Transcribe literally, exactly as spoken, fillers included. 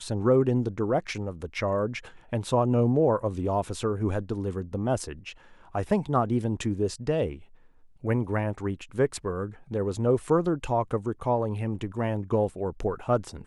steps and rode in the direction of the charge, and saw no more of the officer who had delivered the message, I think not even to this day. When Grant reached Vicksburg, there was no further talk of recalling him to Grand Gulf or Port Hudson.